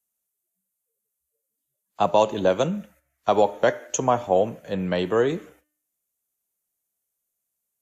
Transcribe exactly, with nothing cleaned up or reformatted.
About eleven, I walked back to my home in Maybury.